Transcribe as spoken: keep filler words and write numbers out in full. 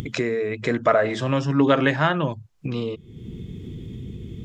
que, que el paraíso no es un lugar lejano, ni